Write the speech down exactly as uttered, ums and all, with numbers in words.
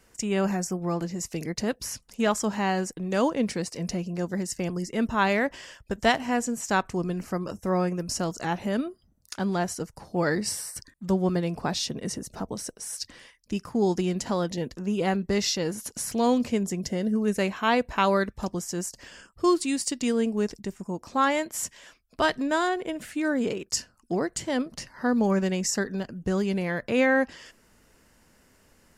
Theo has the world at his fingertips. He also has no interest in taking over his family's empire, but that hasn't stopped women from throwing themselves at him, unless, of course, the woman in question is his publicist. The cool, the intelligent, the ambitious Sloane Kensington, who is a high-powered publicist who's used to dealing with difficult clients, but none infuriate or tempt her more than a certain billionaire heir